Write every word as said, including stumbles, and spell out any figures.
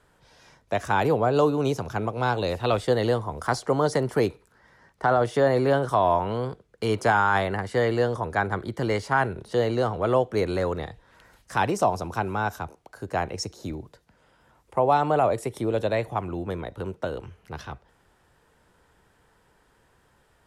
แต่ขาที่ผมว่าโลกยุคนี้สำคัญมากๆเลยถ้าเราเชื่อในเรื่องของ customer centric ถ้าเราเชื่อในเรื่องของ agile นะเชื่อในเรื่องของการทำ iteration เชื่อในเรื่องของว่าโลกเปลี่ยนเร็วเนี่ยขาที่สองสำคัญมากครับคือการ execute เพราะว่าเมื่อเรา execute เราจะได้ความรู้ใหม่ๆเพิ่มเติมนะครับ